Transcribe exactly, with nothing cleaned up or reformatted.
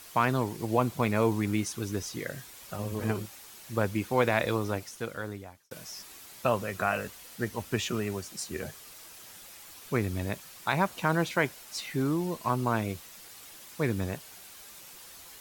final one point oh release was this year. Oh, really? But before that, it was like still early access. Oh, they got it. Like officially, it was this year. Wait a minute. I have Counter-Strike two on my. Wait a minute.